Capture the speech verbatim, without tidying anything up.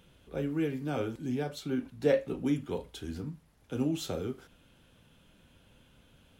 They really know the absolute debt that we've got to them, and also